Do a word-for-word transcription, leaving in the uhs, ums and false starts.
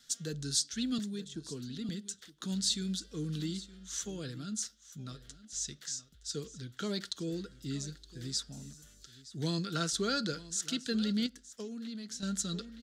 that the stream on which you call limit consumes only four elements, not six. So the correct code is this one. One last word, skip and limit only makes sense on